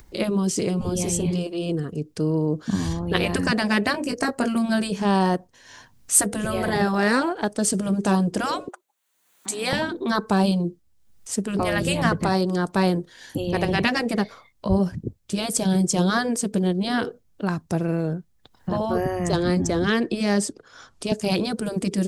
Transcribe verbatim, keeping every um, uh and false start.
Emosi-emosi Iya, iya. sendiri. Nah, itu. Oh Nah, itu ya. kadang-kadang kita perlu ngelihat sebelum Iya. rewel atau sebelum tantrum, dia ngapain. Sebelumnya Oh lagi iya, benar. ngapain, ngapain. Iya, iya. Kadang-kadang kan kita, oh, dia jangan-jangan sebenarnya lapar. Oh, Lapar. Hmm. jangan-jangan iya s- dia kayaknya belum tidur